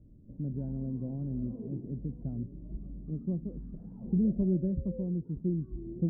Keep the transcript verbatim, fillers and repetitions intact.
some adrenaline going, and you, it, it just comes. Well, so, to me, probably the best performance we've seen from